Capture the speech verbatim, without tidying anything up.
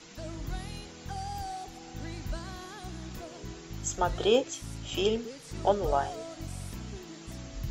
смотреть фильм онлайн